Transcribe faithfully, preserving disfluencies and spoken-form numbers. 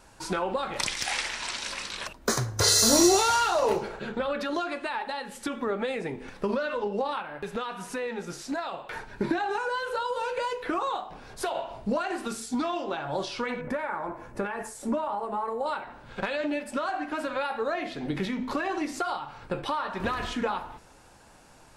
Snow bucket. Whoa! Now would you look at that? That is super amazing. The level of water is not the same as the snow. That, that, that's so fucking cool. So, why does the snow level shrink down to that small amount of water? And it's not because of evaporation, because you clearly saw the pod did not shoot off